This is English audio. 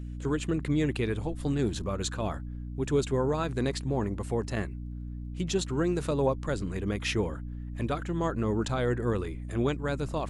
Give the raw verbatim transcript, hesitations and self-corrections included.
to Richmond communicated hopeful news about his car, which was to arrive the next morning before ten. He'd just ring the fellow up presently to make sure, and Doctor Martineau retired early and went rather thoughtfully